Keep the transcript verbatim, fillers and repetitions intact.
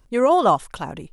You're all off, Cloudy.